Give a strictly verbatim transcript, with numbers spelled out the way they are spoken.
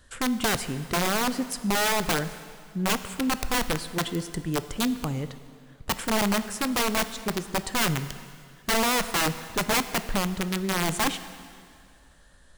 From duty derives its moral worth not from the purpose which is to be attained by it, but from the maxim by which it is determined, and therefore does not depend on the realization